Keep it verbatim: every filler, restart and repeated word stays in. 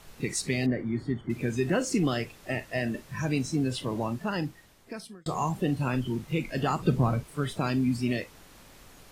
to expand that usage? Because it does seem like, and having seen this for a long time, customers oftentimes will take adopt a product first time using it